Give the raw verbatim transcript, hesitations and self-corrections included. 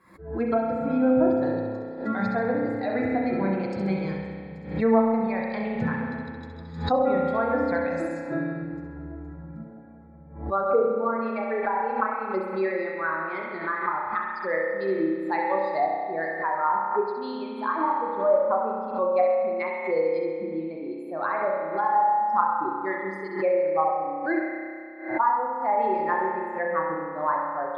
We'd love to see you in person. Our service is every Sunday morning at ten a.m. You're welcome here anytime. Hope you enjoy the service. Well, good morning, everybody. My name is Miriam Ryan, and I'm our pastor of community discipleship here at Kairos, which means I have the joy of helping people get connected in community. So I would love to talk to you if you're interested in getting involved in a group, Bible study, and other things that are happening in the life of our